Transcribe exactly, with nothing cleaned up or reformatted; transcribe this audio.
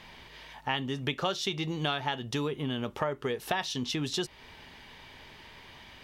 And because she didn't know how to do it in an appropriate fashion, she was just